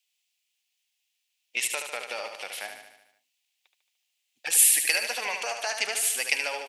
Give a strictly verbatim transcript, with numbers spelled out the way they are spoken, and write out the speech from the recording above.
يستكتر ده اكتر، فاهم؟ بس الكلام ده في المنطقه بتاعتي بس، لكن لو